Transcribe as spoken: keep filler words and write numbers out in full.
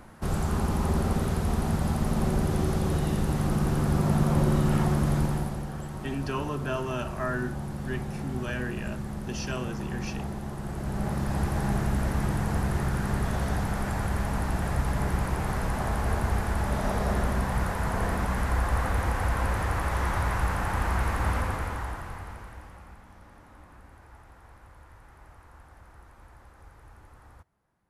In Dolabella auricularia, the shell is ear-shaped.